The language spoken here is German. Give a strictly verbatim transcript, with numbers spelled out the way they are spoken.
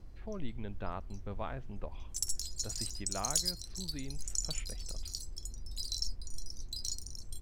vorliegenden Daten beweisen doch, dass sich die Lage zusehends verschlechtert.